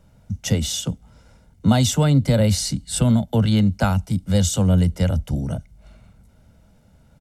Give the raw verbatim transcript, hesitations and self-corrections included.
cesso, ma i suoi interessi sono orientati verso la letteratura.